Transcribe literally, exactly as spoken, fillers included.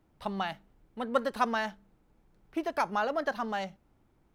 ทำไมมันมันจะทำไมพี่จะกลับมาแล้วมันจะทำไม